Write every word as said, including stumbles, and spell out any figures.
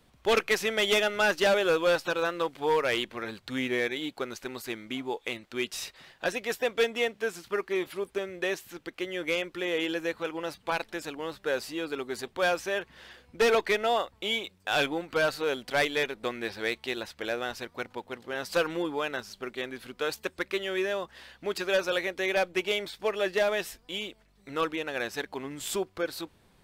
porque si me llegan más llaves las voy a estar dando por ahí, por el Twitter y cuando estemos en vivo en Twitch. Así que estén pendientes, espero que disfruten de este pequeño gameplay. Ahí les dejo algunas partes, algunos pedacillos de lo que se puede hacer, de lo que no, y algún pedazo del tráiler donde se ve que las peleas van a ser cuerpo a cuerpo, van a estar muy buenas. Espero que hayan disfrutado este pequeño video. Muchas gracias a la gente de Grab The Games por las llaves y no olviden agradecer con un súper súper